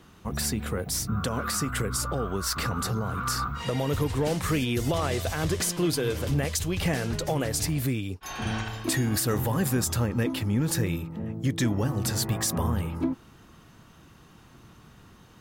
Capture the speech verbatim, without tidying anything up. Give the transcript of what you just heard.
Dark secrets. Dark secrets always come to light. The Monaco Grand Prix live and exclusive next weekend on S T V. To survive this tight-knit community, you do well to speak Spy.